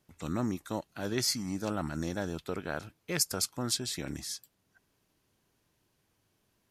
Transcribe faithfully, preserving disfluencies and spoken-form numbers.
autonómico ha decidido la manera de otorgar estas concesiones.